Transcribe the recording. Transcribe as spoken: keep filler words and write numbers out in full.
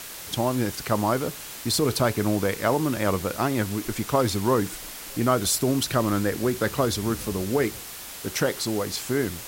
time you have to come over, you're sort of taking all that element out of it, aren't you? If you close the roof, you know the storm's coming in that week, they close the roof for the week, the track's always firm.